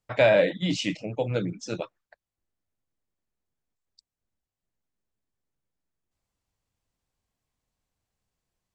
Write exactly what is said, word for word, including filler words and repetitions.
大概异曲同工的名字吧。